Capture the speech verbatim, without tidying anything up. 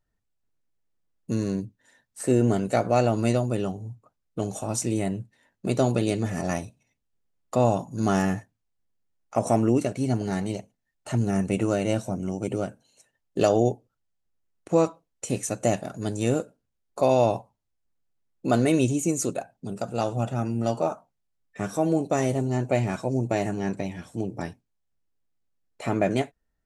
อืมคือเหมือนกับว่าเราไม่ต้องไปลงลงคอร์สเรียนไม่ต้องไปเรียนมหาลัยก็มาเอาความรู้จากที่ทำงานนี่แหละทำงานไปด้วยได้ความรู้ไปด้วยแล้วพวกเทคสแต็กอ่ะมันเยอะก็มันไม่มีที่สิ้นสุดอ่ะเหมือนกับเราพอทำเราก็หาข้อมูลไปทำงานไปหาข้อมูลไปทำงานไปหาข้อมูลไปทำแบบเนี้ย